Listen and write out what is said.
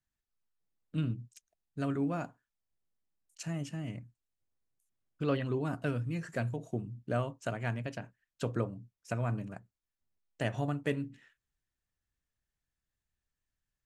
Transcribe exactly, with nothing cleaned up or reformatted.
อืมเรารู้ว่าใช่ใช่คือเรายังรู้ว่าเออนี่คือการควบคุมแล้วสถานการณ์นี้ก็จะจบลงสักวันหนึ่งแหละแต่พอมันเป็น